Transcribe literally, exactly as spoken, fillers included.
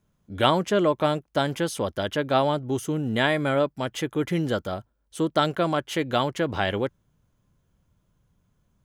गांवच्या लोकांक तांच्या स्वताच्या गांवांत बसून न्याय मेळप मातशें कठीण जाता, सो तांकां मातशें गांवच्या भायर वच